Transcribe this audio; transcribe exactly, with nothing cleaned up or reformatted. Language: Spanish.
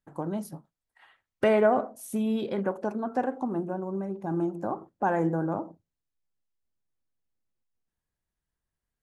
con eso. Pero si el doctor no te recomendó algún medicamento para el dolor,